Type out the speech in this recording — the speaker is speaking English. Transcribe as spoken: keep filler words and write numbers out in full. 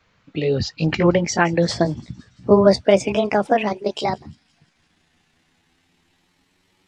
players, including Sanderson, who was president of a rugby club.